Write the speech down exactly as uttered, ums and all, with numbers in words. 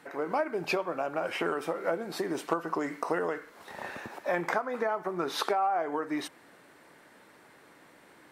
It might have been children, I'm not sure, so I didn't see this perfectly clearly. And coming down from the sky were these